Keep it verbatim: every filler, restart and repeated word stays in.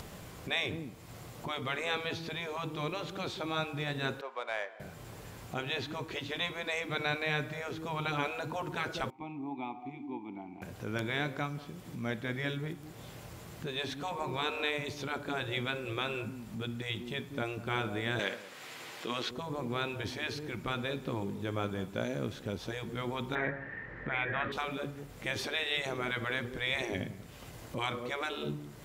नहीं, कोई बढ़िया मिस्त्री हो तो ना उसको सामान दिया जाए तो बनाएगा। अब जिसको खिचड़ी भी नहीं बनाने आती है उसको बोला अन्नकूट का छप्पन भोग आप ही को बनाना है, तो लग गया काम से, मटेरियल भी। तो जिसको भगवान ने इस तरह का जीवन, मन, बुद्धि, चित्त, अहंकार दिया है तो उसको भगवान विशेष कृपा दे तो जमा देता है, उसका सही उपयोग होता है। दो शब्द केसरी जी हमारे बड़े प्रिय हैं और केवल